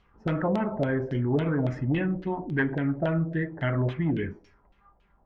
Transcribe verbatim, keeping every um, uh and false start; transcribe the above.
Santa Marta es el lugar de nacimiento del cantante Carlos Vives.